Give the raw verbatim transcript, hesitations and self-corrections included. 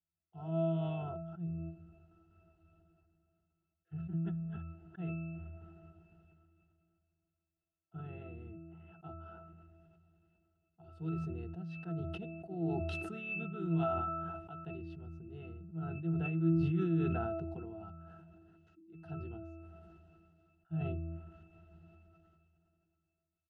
ああ、はい。はい。はい、ええええ。ああ、そうですね。確かに結構きつい部分はあったりしますね。まあ、でもだいぶ自由なところは、え、感じます。はい。